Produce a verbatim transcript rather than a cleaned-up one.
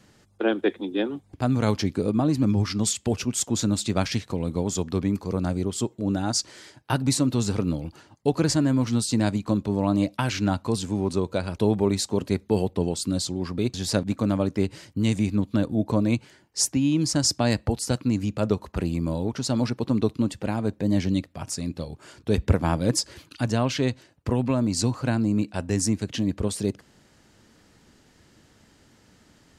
Prajem pekný deň. Pán Moravčík, mali sme možnosť počuť skúsenosti vašich kolegov s obdobím koronavírusu u nás. Ak by som to zhrnul, okresané možnosti na výkon povolania až na kosť v úvodzovkách, a to boli skôr tie pohotovostné služby, že sa vykonávali tie nevyhnutné úkony. S tým sa spája podstatný výpadok príjmov, čo sa môže potom dotknúť práve peňaženiek pacientov. To je prvá vec. A ďalšie problémy s ochrannými a dezinfekčnými prostriedkami.